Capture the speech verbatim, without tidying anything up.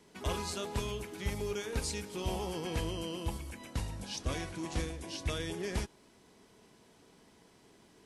Ali zato ti mu reci to, šta je tuđe, šta je nje.